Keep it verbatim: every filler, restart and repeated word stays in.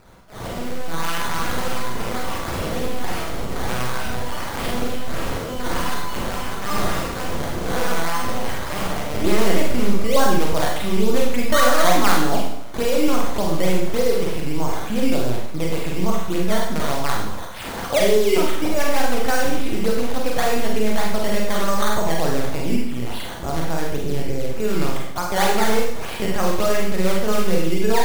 Cuando por aquí un escritor romano que nos convence de que seguimos haciéndolo, de que seguimos siendo romanos. Hoy nos pide hablar de Cádiz y yo pienso que Cádiz no tiene tanto que ver con Roma como con los fenicios. Vamos a ver qué tiene que decirnos. Aclarar es autor, entre otros, del libro